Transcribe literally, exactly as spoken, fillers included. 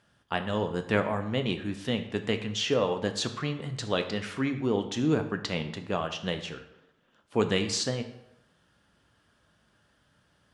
I know that there are many who think that they can show that supreme intellect and free will do appertain to God's nature, for they say,